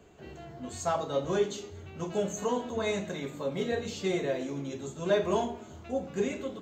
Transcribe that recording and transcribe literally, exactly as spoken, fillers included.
No sábado à noite, no confronto entre Família Lixeira e Unidos do Leblon, o grito do